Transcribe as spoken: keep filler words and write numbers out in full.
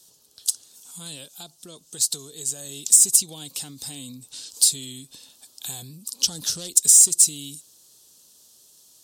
Hi, AdBlock Bristol is a citywide campaign to um, try and create a city